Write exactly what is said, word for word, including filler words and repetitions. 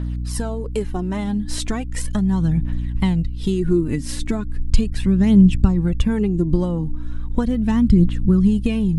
So if a man strikes another, and he who is struck takes revenge by returning the blow, what advantage will he gain?